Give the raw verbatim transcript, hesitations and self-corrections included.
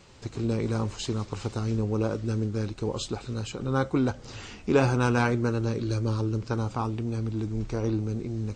تكلنا إلى أنفسنا طرفة عين ولا أدنى من ذلك وأصلح لنا شأننا كله. إلهنا لا علم لنا إلا ما علمتنا فعلمنا من لدنك علما إنك